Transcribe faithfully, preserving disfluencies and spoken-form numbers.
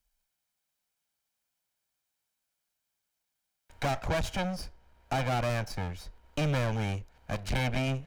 Got questions? I got answers. Email me at j b